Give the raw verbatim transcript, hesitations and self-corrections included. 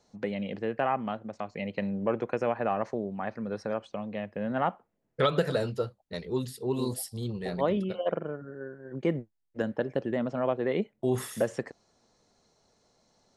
ب- يعني ابتديت العب مع مثلا، يعني كان برضو كذا واحد اعرفه معايا في المدرسه بيلعب شطرنج، يعني ابتدينا نلعب. الكلام ده كان امتى؟ يعني قول قول سنين يعني كنت كام؟ صغير جدا، تالتة ابتدائي مثلا، رابعة ابتدائي. اوف. بس